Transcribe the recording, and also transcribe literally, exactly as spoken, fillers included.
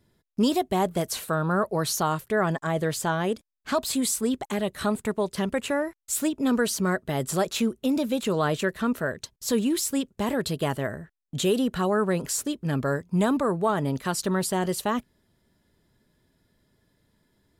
Need a bed that's firmer or softer on either side? Helps you sleep at a comfortable temperature? Sleep Number Smart Beds let you individualize your comfort, so you sleep better together. J D Power ranks Sleep Number number one in customer satisfaction.